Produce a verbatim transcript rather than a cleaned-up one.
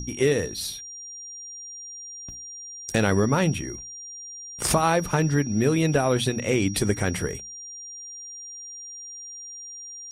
He is. And I remind you, five hundred million dollars in aid to the country.